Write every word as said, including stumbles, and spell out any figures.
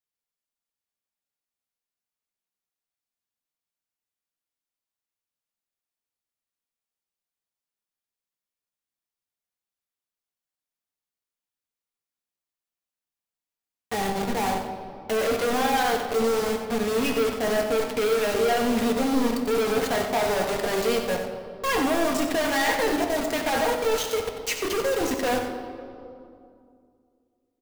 Eu tenho uma amiga que ela é porteira e ela me ajuda muito por eu gostar de pagode, acredita? É música, né? Música, cada um gosta de tipo de música.